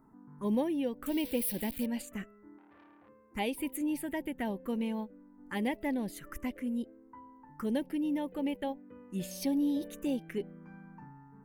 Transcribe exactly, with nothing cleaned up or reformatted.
思いを込めて育てました。大切に育てたお米をあなたの食卓に、この国のお米と一緒に生きていく。